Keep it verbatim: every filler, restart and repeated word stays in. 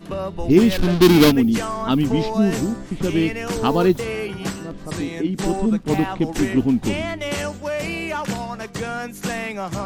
হে সুন্দরী রমণী, আমি বিষ্ণুর রূপ হিসাবে খাবারের এই প্রথম পদক্ষেপটি গ্রহণ করি।